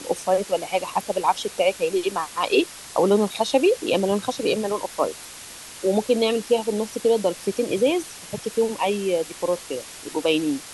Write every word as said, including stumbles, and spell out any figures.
اوف وايت ولا حاجه، حسب العفش بتاعك هيليق معاه ايه، او اللون الخشبي، يا اما لون خشبي يا اما لون اوف وايت. وممكن نعمل فيها في النص كده ضرفتين ازاز نحط فيهم اي ديكورات كده يبقوا باينين.